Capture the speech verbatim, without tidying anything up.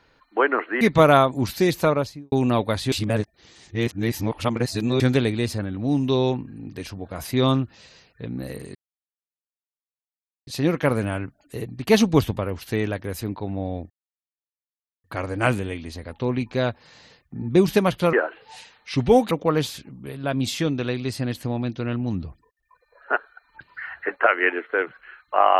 Buenos días. Que para usted esta habrá sido una ocasión similar eh, de la de la Iglesia en el mundo, de su vocación. Eh, señor cardenal, eh, ¿qué ha supuesto para usted la creación como cardenal de la Iglesia Católica? ¿Ve usted más claro? Supongo que cuál es la misión de la Iglesia en este momento en el mundo. Está bien, usted va